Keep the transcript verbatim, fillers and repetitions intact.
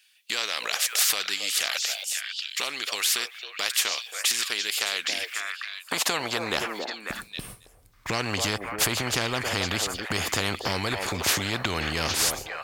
یادم رفت سادگی کردی. ران میپرسه بچه ها چیزی پیدا کردی؟ ویکتور میگه نه. ران میگه فکر میکردم هنریک بهترین عامل پولشویی دنیاست.